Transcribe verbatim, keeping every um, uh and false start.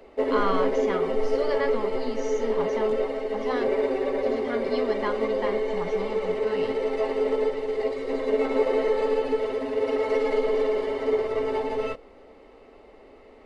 啊、呃、想说的那种意思，好像好像就是他们英文当中的单词好像又不对。